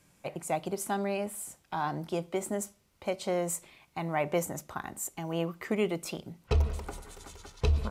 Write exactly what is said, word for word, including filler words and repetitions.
executive summaries, um, give business pitches, and write business plans. And we recruited a team.